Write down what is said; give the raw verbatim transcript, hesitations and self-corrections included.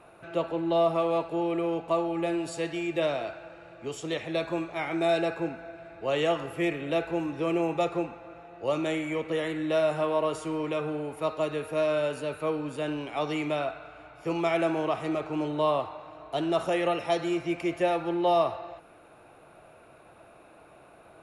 اتقوا الله وقولوا قولا سديدا يصلح لكم أعمالكم ويغفر لكم ذنوبكم ومن يطع الله ورسوله فقد فاز فوزا عظيما. ثم اعلموا رحمكم الله أن خير الحديث كتاب الله